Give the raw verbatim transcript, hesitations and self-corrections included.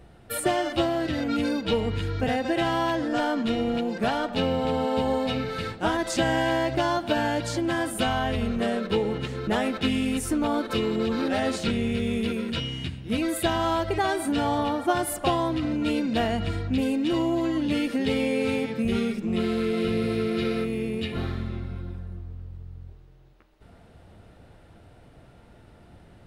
Se vrnil bo, prebrala mu ga bo, a če ga več nazaj ne bo, naj pismo tu leži. In vsak dan znova spomni me minulih lepih dni.